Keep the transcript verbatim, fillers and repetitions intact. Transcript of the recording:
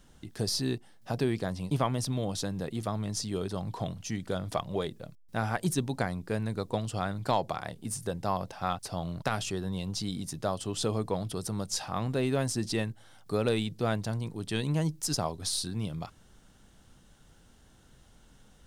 可是他对于感情一方面是陌生的，一方面是有一种恐惧跟防卫的。那他一直不敢跟那个宫川告白，一直等到他从大学的年纪一直到出社会工作这么长的一段时间，隔了一段将近我觉得应该至少有个十年吧。